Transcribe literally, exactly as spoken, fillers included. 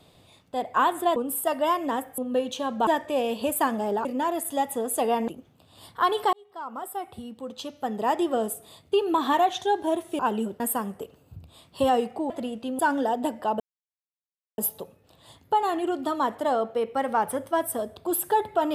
तर आज रात्री सगळ्यांनाच मुंबईच्या बाहेर जाते हे सांगायला फिरणार असल्याचं सगळ्यांनी आणि काही कामासाठी पुढचे पंधरा दिवस ती महाराष्ट्रभर फिर आली होती सांगते। हे ऐकून ती चांगला धक्का बसतो, पण अनिरुद्ध मात्र पेपर वाचत वाचत कुसकटपणे